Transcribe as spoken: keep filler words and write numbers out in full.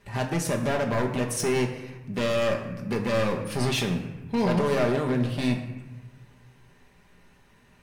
Had they said that about, let's say, their the, their physician, hmm. that oh yeah, you know, when he